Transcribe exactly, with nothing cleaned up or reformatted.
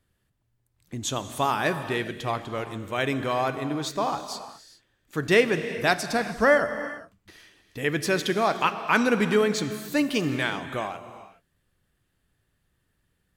In Psalm five, David talked about inviting God into his thoughts. For David, that's a type of prayer. David says to God, I- I'm going to be doing some thinking now, God.